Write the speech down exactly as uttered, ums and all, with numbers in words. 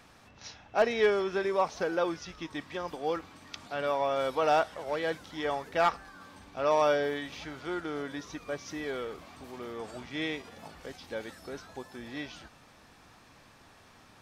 Allez, euh, vous allez voir celle-là aussi qui était bien drôle. Alors euh, voilà, Royal qui est en carte. Alors euh, je veux le laisser passer euh, pour le rouget. En fait il avait de quoi se protéger. Je...